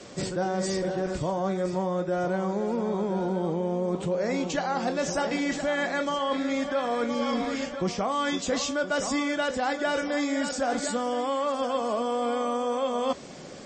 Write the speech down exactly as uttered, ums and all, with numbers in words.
دست پای مادر او تو ای که اهل سقیف امام میدانی گشای چشم بصیرت اگر نیست سرسام